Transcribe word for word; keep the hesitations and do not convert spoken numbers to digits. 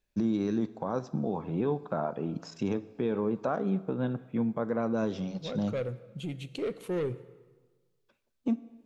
Ele, ele quase morreu, cara, e se recuperou e tá aí fazendo filme pra agradar a gente, Ué, né? cara, de, de que que foi?